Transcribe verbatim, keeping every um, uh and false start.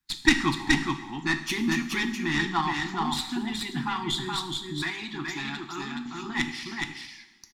Despicable, despicable that gingerbread men are forced to live in houses made of their own flesh.